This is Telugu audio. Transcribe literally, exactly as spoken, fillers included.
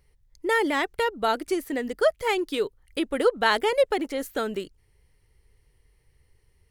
నా ల్యాప్టాప్ బాగుచేసినందుకు థాంక్యూ. ఇప్పుడు బాగానే పనిచేస్తోంది.